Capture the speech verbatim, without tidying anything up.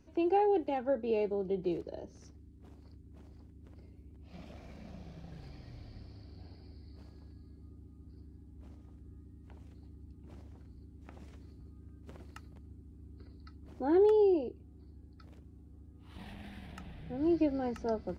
I think I would never be able to do this. Let me... Let me give myself a